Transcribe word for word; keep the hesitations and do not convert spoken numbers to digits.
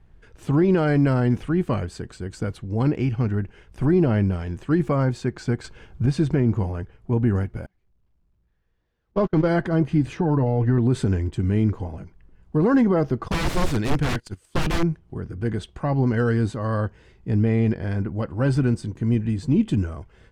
three nine nine, three five six six. That's one eight hundred, three nine nine, three five six six. This is Maine Calling. We'll be right back. Welcome back. I'm Keith Shortall. You're listening to Maine Calling. We're learning about the causes and impacts of flooding, where the biggest problem areas are in Maine, and what residents and communities need to know